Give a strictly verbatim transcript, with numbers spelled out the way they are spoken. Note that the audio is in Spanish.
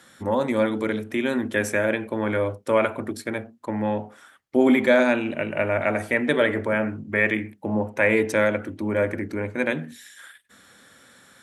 Money o algo por el estilo, en el que se abren como los, todas las construcciones como públicas al- al- a la, a la gente para que puedan ver cómo está hecha la estructura, la arquitectura en general.